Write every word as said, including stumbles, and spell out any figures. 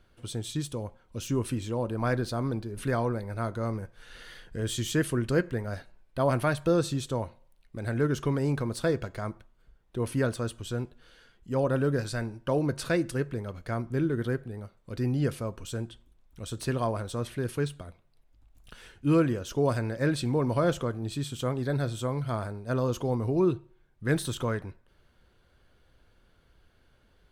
procent sidste år, og syvogfirs i år. Det er meget det samme, men det er flere afleveringer, han har at gøre med. Øh, succesfulde driblinger, der var han faktisk bedre sidste år, men han lykkedes kun med en komma tre per kamp. Det var fireoghalvtreds procent. I år der lykkedes han dog med tre driblinger per kamp, vellykkede driblinger, og det er niogfyrre procent. Og så tilrager han så også flere frispark. Yderligere scorer han alle sine mål med højreskøjten i sidste sæson. I den her sæson har han allerede scoret med hovedet, venstreskøjten.